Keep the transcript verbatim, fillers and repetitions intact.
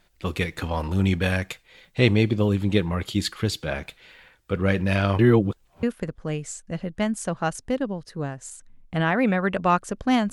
They'll get Kevon Looney back. Hey, maybe they'll even get Marquise Chris back. But right now, they're for the place that had been so hospitable to us. And I remembered a box of plants